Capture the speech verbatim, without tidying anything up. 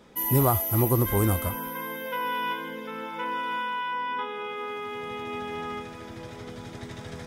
നീ വാ, നമുക്കൊന്ന് പോയി നോക്കാം.